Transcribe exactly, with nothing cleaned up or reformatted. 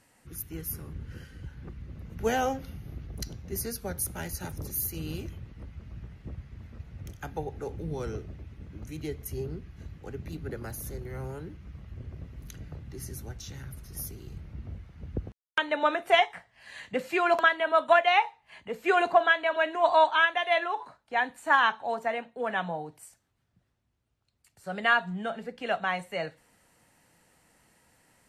It's there. So, well, this is what Spice have to say about the whole video thing, or the people that must send around. This is what she have to say. And them when me take, the few look man them will go there, the few look man them will know how under they look, can talk out of them own mouths. So me not have nothing to kill up myself.